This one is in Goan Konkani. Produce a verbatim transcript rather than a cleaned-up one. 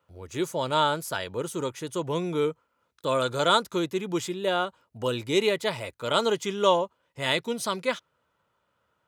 म्हज्या फोनांत सायबर सुरक्षेचो भंग तळघरांत खंय तरी बशिल्ल्या बल्गेरियाच्या हॅकरान रचिल्लो हें आयकून सामकें